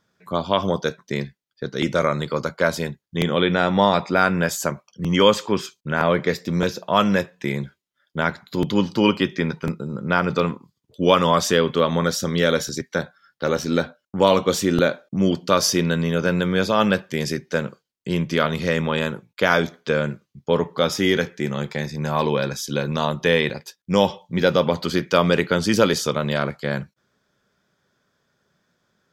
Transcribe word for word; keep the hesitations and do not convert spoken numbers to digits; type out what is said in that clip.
joka hahmotettiin sieltä itärannikolta käsin, niin oli nämä maat lännessä, niin joskus nämä oikeasti myös annettiin. Nämä tulkittiin, että nämä nyt on huonoa seutua monessa mielessä sitten tällaisille valkoisille muuttaa sinne, niin joten ne myös annettiin sitten intiaaniheimojen käyttöön. Porukkaa siirrettiin oikein sinne alueelle silleen, että nämä on teidät. No, mitä tapahtui sitten Amerikan sisällissodan jälkeen?